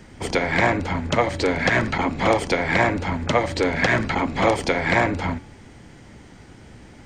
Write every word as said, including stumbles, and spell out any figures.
After hand pump, after hand pump, after hand pump, after hand pump, after hand pump.